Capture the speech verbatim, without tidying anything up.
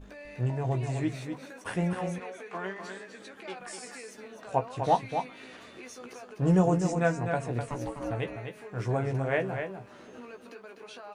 Numéro dix-huit, prénom X, trois petits points. Numéro dix-neuf, donc là c'est les fous, vous savez, Joyeux Noël.